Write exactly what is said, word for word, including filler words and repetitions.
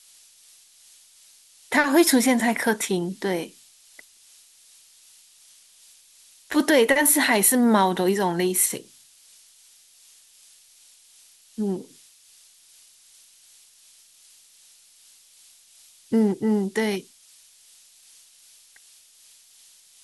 它会出现在客厅，对，不对？但是还是猫的一种类型。嗯嗯嗯，对，